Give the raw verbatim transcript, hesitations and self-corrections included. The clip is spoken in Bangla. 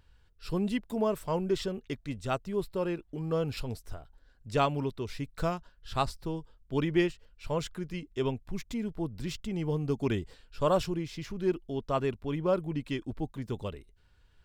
সঞ্জীব কুমার ফাউন্ডেশন একটি জাতীয় স্তরের উন্নয়ন সংস্থা, যা মূলত শিক্ষা, স্বাস্থ্য, পরিবেশ, সংস্কৃতি এবং পুষ্টির উপর দৃষ্টি নিবদ্ধ করে সরাসরি শিশুদের ও তাদের পরিবারগুলিকে উপকৃত করে।